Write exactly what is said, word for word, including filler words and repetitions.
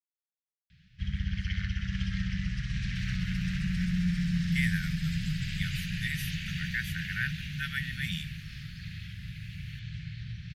Queda al nord i al sud-est de la Casa Gran de Bellveí.